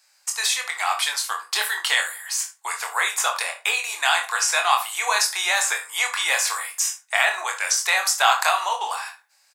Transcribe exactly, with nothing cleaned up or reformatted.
The shipping options from different carriers, with rates up to eighty-nine percent off U S P S and U P S rates, and with the Stamps dot com mobile app.